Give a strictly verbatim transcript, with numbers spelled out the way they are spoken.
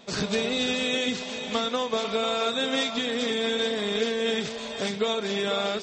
منو بغل میگیری انگاری از